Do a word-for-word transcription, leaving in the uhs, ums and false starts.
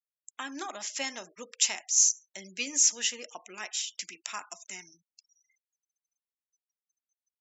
I'm not a fan of group chats and being socially obliged to be part of them.